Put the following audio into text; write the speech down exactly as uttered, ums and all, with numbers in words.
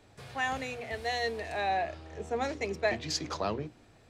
clowning and then uh, some other things. But did you see clowning?